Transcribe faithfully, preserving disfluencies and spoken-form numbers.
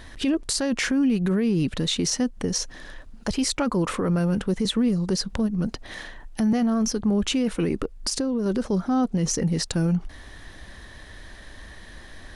She looked so truly grieved as she said this that he struggled for a moment with his real disappointment, and then answered more cheerfully, but still with a little hardness in his tone,